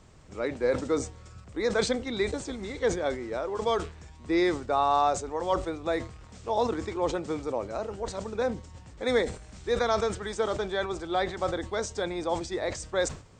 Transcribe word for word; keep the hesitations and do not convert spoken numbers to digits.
right there because Priyadarshan की latest film ये कैसे आ गई यार? What about Devdas and what about films like you know, all the Hrithik Roshan films and all? यार, what's happened to them? Anyway, Dev Dhanandan's producer Ratan Jain was delighted by the request and he's obviously expressed